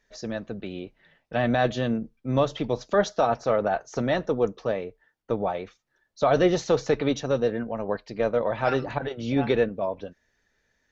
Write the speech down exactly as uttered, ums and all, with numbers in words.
Samantha Bee. And I imagine most people's first thoughts are that Samantha would play the wife. So are they just so sick of each other they didn't want to work together, or how did how did you yeah. get involved in it?